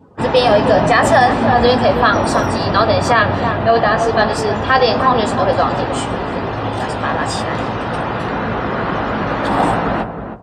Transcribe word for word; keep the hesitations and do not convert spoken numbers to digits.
这边有一个夹层，那这边可以放相机，然后等一下给我大家示范，就是它连矿泉水都可以装进去，把它拉起来。